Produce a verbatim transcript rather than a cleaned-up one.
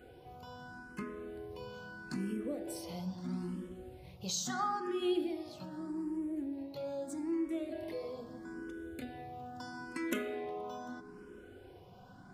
We once had wrong. He showed me his room, isn't it good?